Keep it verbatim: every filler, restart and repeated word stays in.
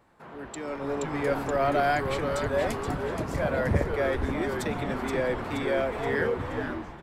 We're doing a little Via Ferrata action today. Got our head guide youth taking a V I P out here.